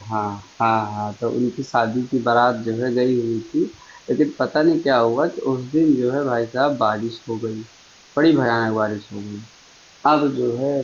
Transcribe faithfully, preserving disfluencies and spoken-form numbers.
हाँ हाँ हाँ, तो उनकी शादी की बारात जो है गई हुई थी। लेकिन पता नहीं क्या हुआ कि उस दिन जो है भाई साहब बारिश हो गई, बड़ी भयानक बारिश हो गई। अब जो है